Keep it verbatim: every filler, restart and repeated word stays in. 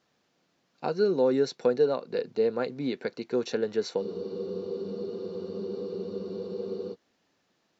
other lawyers pointed out that there might be practical challenges for